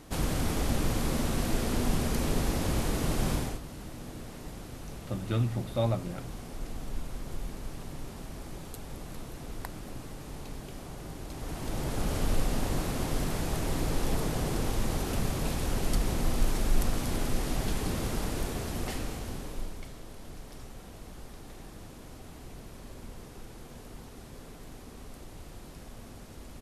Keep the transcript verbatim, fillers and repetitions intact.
Tabii canım, çok sağlam ya.